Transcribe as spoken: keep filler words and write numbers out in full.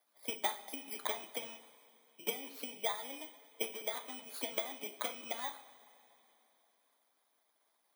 fait partie du comté d'Enfield et de l'arrondissement de Colmar.